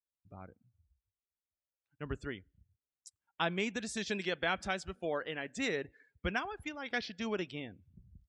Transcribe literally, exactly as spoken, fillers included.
about it. Number three, I made the decision to get baptized before, and I did, but now I feel like I should do it again.